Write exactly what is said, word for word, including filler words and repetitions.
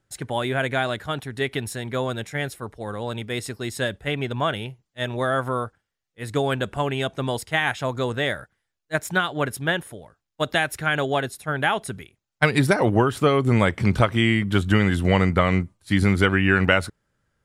basketball, you had a guy like Hunter Dickinson go in the transfer portal, and he basically said, pay me the money, and wherever is going to pony up the most cash, I'll go there. That's not what it's meant for, but that's kind of what it's turned out to be. I mean, is that worse, though, than like Kentucky just doing these one-and-done seasons every year in basketball?